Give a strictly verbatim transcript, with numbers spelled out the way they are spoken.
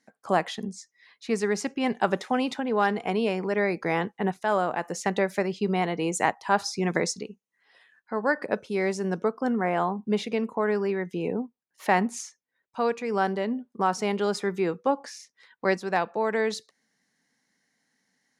collections. She is a recipient of a twenty twenty-one N E A Literary Grant and a fellow at the Center for the Humanities at Tufts University. Her work appears in the Brooklyn Rail, Michigan Quarterly Review, Fence, Poetry London, Los Angeles Review of Books, Words Without Borders,